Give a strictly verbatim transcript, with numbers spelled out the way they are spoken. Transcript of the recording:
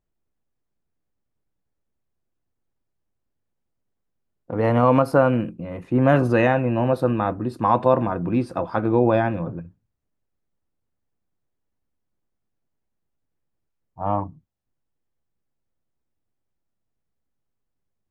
طب يعني هو مثلا يعني في مغزى يعني ان هو مثلا مع البوليس معاه طار مع البوليس او حاجه جوه يعني ولا ايه؟ اه.